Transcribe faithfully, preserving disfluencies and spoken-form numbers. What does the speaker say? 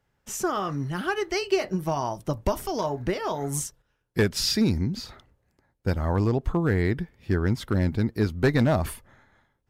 Some. Now, how did they get involved? The Buffalo Bills? It seems that our little parade here in Scranton is big enough